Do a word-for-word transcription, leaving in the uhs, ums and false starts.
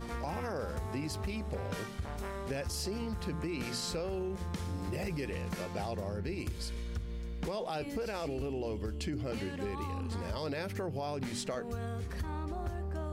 are these people that seem to be so negative about R Vs? Well, I put out a little over two hundred videos now, and after a while you start